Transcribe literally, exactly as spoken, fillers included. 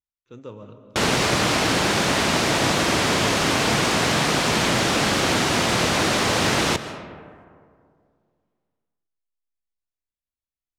真的吗？